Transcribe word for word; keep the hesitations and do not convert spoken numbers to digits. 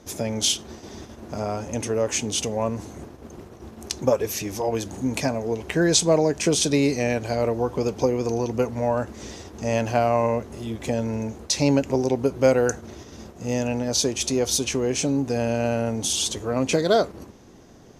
things, uh, introductions to one. But if you've always been kind of a little curious about electricity and how to work with it, play with it a little bit more, and how you can tame it a little bit better in an S H T F situation, then stick around and check it out.